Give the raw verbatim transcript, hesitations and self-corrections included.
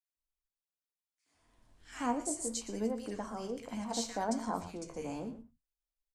Hi, this is Julie with Beautiful Week. I have a show and tell for you today.